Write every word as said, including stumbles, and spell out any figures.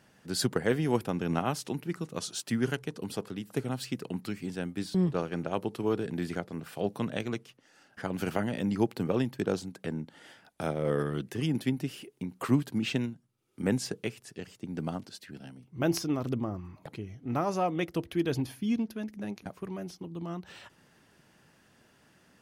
De Super Heavy wordt dan daarnaast ontwikkeld als stuurraket om satellieten te gaan afschieten, om terug in zijn businessmodel rendabel te worden. En dus die gaat dan de Falcon eigenlijk gaan vervangen. En die hoopt hem wel in tweeduizend drieëntwintig in crewed mission mensen echt richting de maan te sturen daarmee. Mensen naar de maan, oké. Okay. NASA mikt op tweeduizend vierentwintig, denk ik, ja. voor mensen op de maan.